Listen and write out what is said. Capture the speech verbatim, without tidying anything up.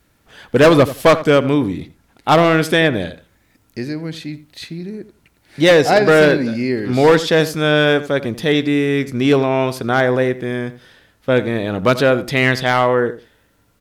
But that was a fucked up movie. I don't understand that. Is it when she cheated? Yes, I haven't seen it in years. Morris Chestnut, fucking Taye Diggs, Nia Long, Sanaa Lathan, fucking, and a bunch of other, Terrence Howard.